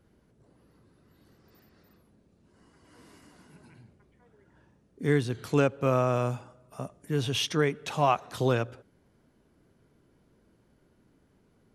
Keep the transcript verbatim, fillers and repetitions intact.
Here's a clip, uh, uh, just a straight talk clip.